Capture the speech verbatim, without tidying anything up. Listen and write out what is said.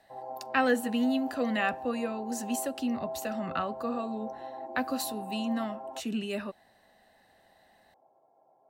ale s výnimkou nápojov s vysokým obsahom alkoholu, ako sú víno či lieho.